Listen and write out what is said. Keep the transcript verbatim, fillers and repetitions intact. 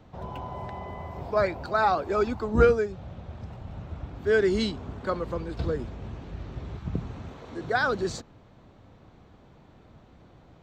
It's like cloud. Yo, you can really feel the heat coming from this place. The guy was just